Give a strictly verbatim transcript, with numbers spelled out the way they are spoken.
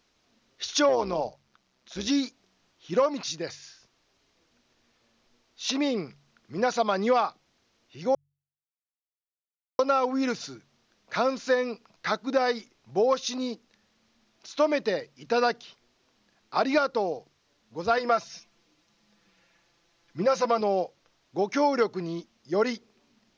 市長の辻博道です。市民皆様には日頃コロナウイルス感染拡大防止に努めていただきありがとうございます。皆様のご協力により